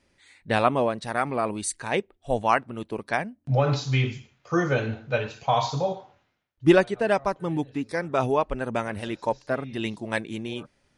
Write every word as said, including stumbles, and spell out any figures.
Dalam wawancara melalui Skype, Howard menuturkan, Once we've proven that it's possible, bila kita dapat membuktikan bahwa penerbangan helikopter di lingkungan ini